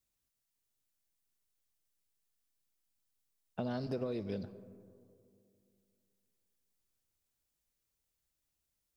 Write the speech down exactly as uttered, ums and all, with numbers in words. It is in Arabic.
انا عندي راي هنا.